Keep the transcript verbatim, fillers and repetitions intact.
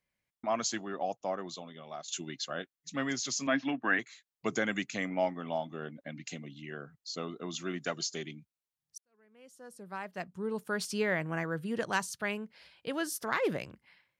Honestly, we all thought it was only going to last two weeks, right? So maybe it's just a nice little break, but then it became longer and longer and, and became a year. So it was really devastating. So Remesa survived that brutal first year, and when I reviewed it last spring, it was thriving.